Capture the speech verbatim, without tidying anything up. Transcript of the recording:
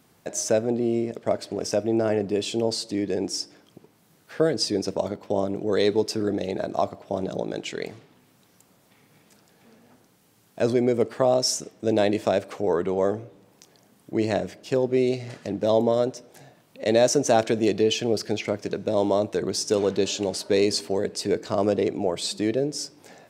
At seventy, approximately seventy-nine additional students, current students of Occoquan, were able to remain at Occoquan Elementary. As we move across the ninety-five corridor, we have Kilby and Belmont. In essence, after the addition was constructed at Belmont, there was still additional space for it to accommodate more students.